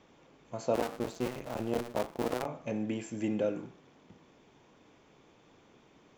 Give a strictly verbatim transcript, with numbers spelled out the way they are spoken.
Masala Thosai, Onion Pakora and Beef Vindaloo